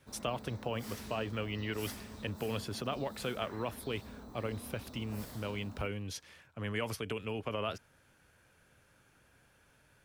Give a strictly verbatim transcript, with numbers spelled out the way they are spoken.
starting point with five million euros in bonuses. So that works out at roughly around fifteen million pounds. I mean, we obviously don't know whether that's